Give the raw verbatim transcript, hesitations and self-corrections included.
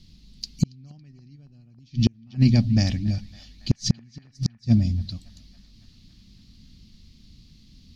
Il nome deriva dalla radice germanica "berga", che significa stanziamento.